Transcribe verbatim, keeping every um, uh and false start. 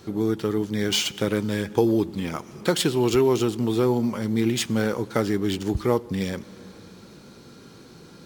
Były to również tereny południa. Tak się złożyło, że z muzeum mieliśmy okazję być dwukrotnie.